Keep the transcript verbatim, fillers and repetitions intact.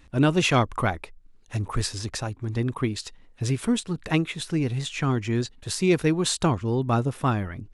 Another sharp crack, and Chris's excitement increased as he first looked anxiously at his charges to see if they were startled by the firing.